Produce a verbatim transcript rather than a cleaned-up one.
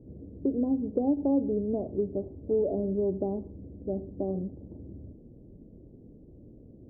It must therefore be met with a full and robust response.